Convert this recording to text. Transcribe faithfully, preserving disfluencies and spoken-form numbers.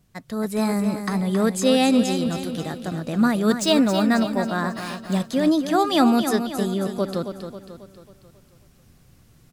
当然あの幼稚園児の時だったので、まあ幼稚園の女の子が野球に興味を持つっていうこと